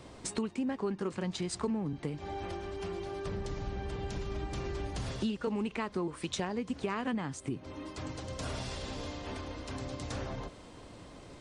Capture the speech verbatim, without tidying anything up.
St'ultima contro Francesco Monte. Il comunicato ufficiale di Chiara Nasti.